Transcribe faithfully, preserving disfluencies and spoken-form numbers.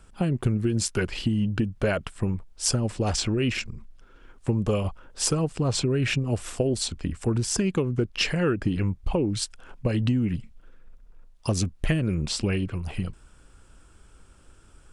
I am convinced that he did that from self-laceration, from the self-laceration of falsity for the sake of the charity imposed by duty, as a penance laid on him.